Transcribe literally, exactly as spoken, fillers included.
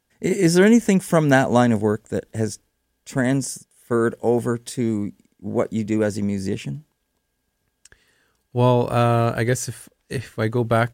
Is there anything from that line of work that has transferred over to what you do as a musician? Well, uh, I guess if if I go back